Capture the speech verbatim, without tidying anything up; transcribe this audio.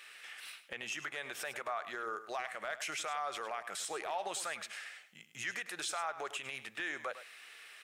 And as you begin to think about your lack of exercise or lack of sleep, all those things, you get to decide what you need to do. But